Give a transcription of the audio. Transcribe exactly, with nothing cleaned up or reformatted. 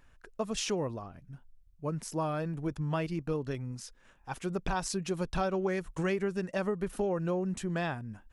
of a shoreline, once lined with mighty buildings, after the passage of a tidal wave greater than ever before known to man,